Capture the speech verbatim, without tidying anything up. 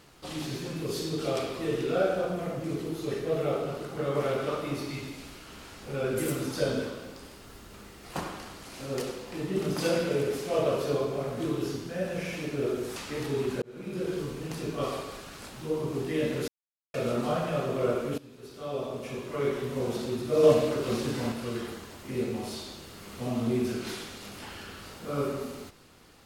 Simtos simultāti ieģelēti apmēram divi tūkstoši kvadrātmetru, kurā varētu attīstīt uh, ģimenes centru. Uh, ja ģimenes centra ir strādāts jau ar divdesmit mēneši, ir ieguldīta līdzekļi, un principā doma būtu ieinteresēt kādā maiņā, lai varētu virzīties tālāk un šo projektu novest līdz galam, protams, izmantot pieejamos plāna līdzekļus. Uh,